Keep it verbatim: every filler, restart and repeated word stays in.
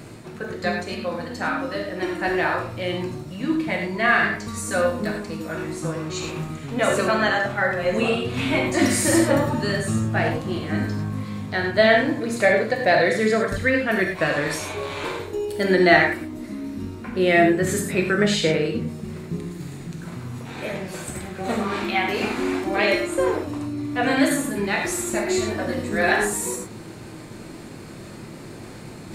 put the duct tape over the top of it and then cut it out. And you cannot sew duct tape on your sewing machine. No, so we found that out the hard way as well. We had to sew this by hand. And then we started with the feathers. There's over three hundred feathers in the neck. And this is paper mache. And this is going to go on Abby. Right. And then this is the next section of the dress.